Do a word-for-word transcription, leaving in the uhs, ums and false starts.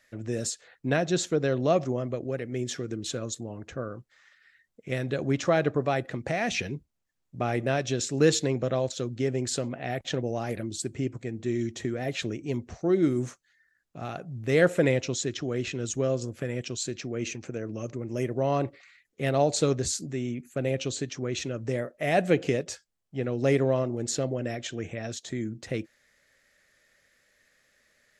of this, not just for their loved one, but what it means for themselves long-term. And uh, we try to provide compassion by not just listening, but also giving some actionable items that people can do to actually improve uh, their financial situation, as well as the financial situation for their loved one later on, and also this, the financial situation of their advocate, you know, later on when someone actually has to take